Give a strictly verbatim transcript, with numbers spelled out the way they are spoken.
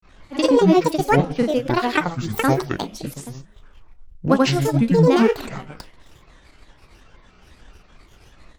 I didn't make this work to do, but I have something, Jesus. What should we do now?